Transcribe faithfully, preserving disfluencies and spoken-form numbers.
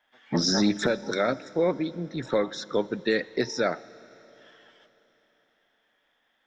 Sie vertrat vorwiegend die Volksgruppe der Issa.